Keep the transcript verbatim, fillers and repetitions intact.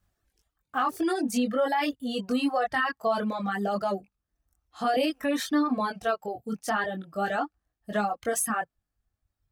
आफ्नो जिब्रोलाई यी दुईवटा कर्ममा लगाऊ, हरे कृष्ण मन्त्रको उच्चारण गर र प्रसाद